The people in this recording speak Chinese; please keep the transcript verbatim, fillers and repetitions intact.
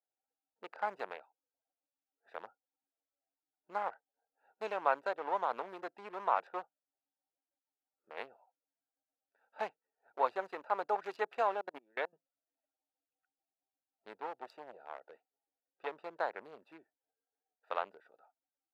你看见没有？什么？那儿，那辆满载着罗马农民的第一轮马车。没有。嘿，我相信她们都是些漂亮的女人。你多不幸呀，阿尔贝，偏偏戴着面具。弗兰兹说道。